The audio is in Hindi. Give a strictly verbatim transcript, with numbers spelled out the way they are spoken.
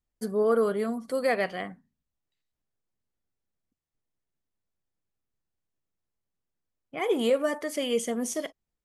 बोर हो रही हूँ। तू क्या कर रहा है? यार ये बात तो सही है, सेमेस्टर